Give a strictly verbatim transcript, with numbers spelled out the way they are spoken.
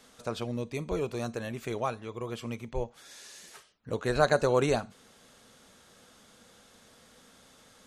hasta el segundo tiempo, y el otro día en Tenerife igual. Yo creo que es un equipo, lo que es la categoría,